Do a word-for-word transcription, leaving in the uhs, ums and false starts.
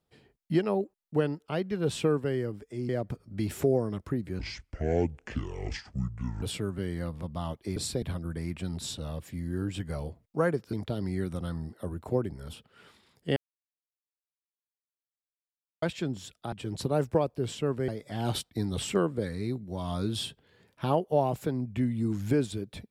You know, when I did a survey of A P before in a previous podcast, we did a survey of about eight hundred agents uh, a few years ago, right at the same time of year that I'm uh, recording this. And questions agents that I've brought this survey, I asked in the survey was, how often do you visit